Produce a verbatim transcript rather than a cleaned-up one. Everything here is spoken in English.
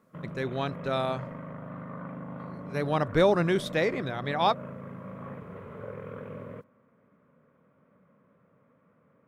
Like they want, uh, they want to build a new stadium there. I mean,